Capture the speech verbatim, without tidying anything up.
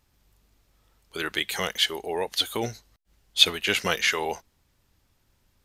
whether it be coaxial or optical. So we just make sure